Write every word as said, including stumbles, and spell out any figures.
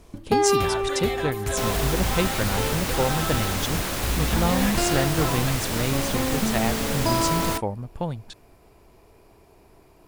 Casey was particularly smitten with a paper-knife in the form of an angel, with long, slender wings raised over its head and reaching to form a point.